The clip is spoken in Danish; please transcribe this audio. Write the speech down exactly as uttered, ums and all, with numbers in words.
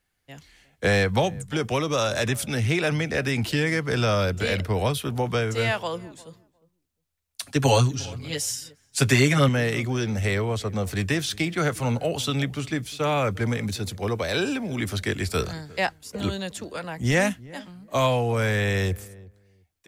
Ja. Uh, hvor bliver brylluppet? Er det sådan helt almindeligt? Er det en kirke, eller det, er det på Rådhuset? Hvor, hvad, det er Rådhuset. Det er på Rådhuset? Yes. Så det er ikke noget med ikke ud i en have og sådan noget? Fordi det skete jo her for nogle år siden lige pludselig, så blev man inviteret til bryllup på alle mulige forskellige steder. Mm. Ja, sådan ude i naturen. Ja, ja. Og øh, det